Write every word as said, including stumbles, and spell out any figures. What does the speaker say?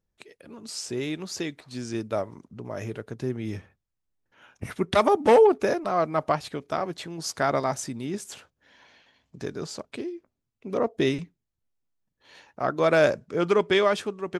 Eu não sei, não sei o que dizer da, do My Hero Academia. Tipo, tava bom até na, na parte que eu tava, tinha uns caras lá sinistros, entendeu? Só que dropei. Agora, eu dropei, eu acho que eu dropei